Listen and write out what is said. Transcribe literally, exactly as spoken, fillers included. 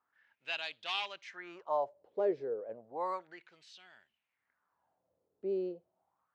that idolatry of pleasure and worldly concern be